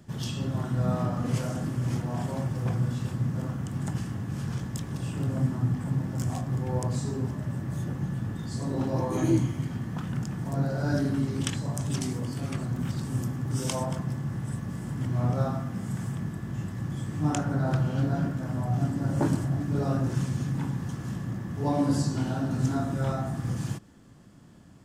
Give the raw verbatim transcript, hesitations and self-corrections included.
اللهم اسمع لنا